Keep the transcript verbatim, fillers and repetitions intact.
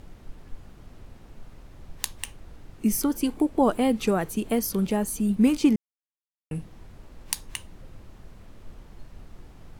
Ìsọtí púpọ̀ ẹ̀jọ àti ẹ̀sán já sí méjìlélọ́gọ́rin.